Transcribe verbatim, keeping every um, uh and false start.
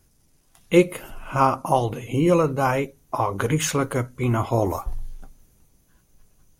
Ik ha al de hiele dei ôfgryslike pine holle.